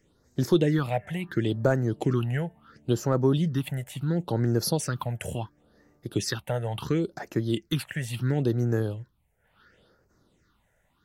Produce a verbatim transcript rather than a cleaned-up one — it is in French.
Il faut d'ailleurs rappeler que les bagnes coloniaux ne sont abolis définitivement qu'en mille neuf cent cinquante-trois et que certains d'entre eux accueillaient exclusivement des mineurs.